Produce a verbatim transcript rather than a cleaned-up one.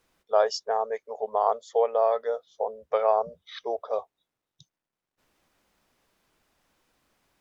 gleichnamigen Romanvorlage von Bram Stoker.